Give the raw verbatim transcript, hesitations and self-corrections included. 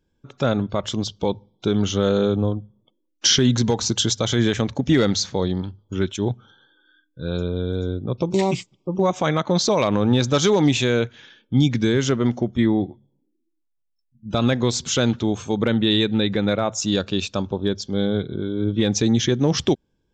Ten, patrząc po tym, że no, trzy Xboxy trzysta sześćdziesiąt kupiłem w swoim życiu, no to była, to była fajna konsola. No, nie zdarzyło mi się nigdy, żebym kupił danego sprzętu w obrębie jednej generacji jakieś tam powiedzmy więcej niż jedną sztukę.